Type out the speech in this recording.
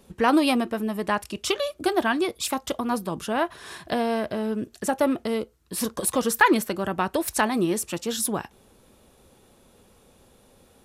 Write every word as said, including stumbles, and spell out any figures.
planujemy pewne wydatki, czyli generalnie świadczy o nas dobrze. Zatem skorzystanie z tego rabatu wcale nie jest przecież złe.